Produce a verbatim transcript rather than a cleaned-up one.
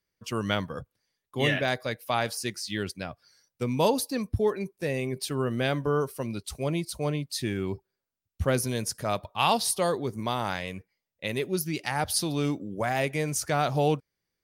to remember. Going yeah. back like five, six years now. The most important thing to remember from the twenty twenty-two President's Cup, I'll start with mine, and it was the absolute wagon Scott Hold.